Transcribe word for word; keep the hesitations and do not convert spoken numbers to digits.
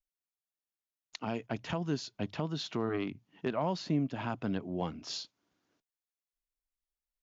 I, I tell this I tell this story. It all seemed to happen at once.